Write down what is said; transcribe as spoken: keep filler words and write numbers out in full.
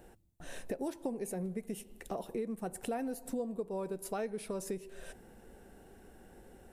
Der Ursprung ist ein wirklich auch ebenfalls kleines Turmgebäude, zweigeschossig,